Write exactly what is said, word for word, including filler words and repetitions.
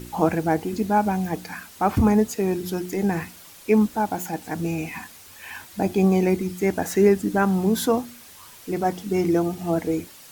hore badudi ba bangata ba fumane tshebeletso tsena empa ba sa tlameha, ba kenyeleditse basebetsi ba mmuso le batho be leng hore